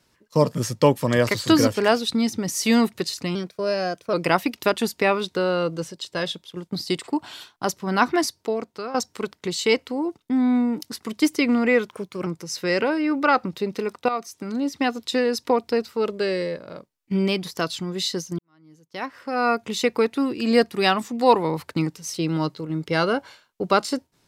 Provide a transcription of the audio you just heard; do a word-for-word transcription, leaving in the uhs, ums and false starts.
хората да са толкова наясно с график. Както забелязваш, ние сме силно впечатлени от твоя, твоя график, това, че успяваш да, да съчетаеш абсолютно всичко. А споменахме спорта, а според клишето м- спортисти игнорират културната сфера и обратното. Интелектуалците, нали, смятат, че спорта е твърде а, недостатъчно висше занимание за тях. А, клише, което Илия Троянов оборва в книгата си "Моята олимпиада". Обаче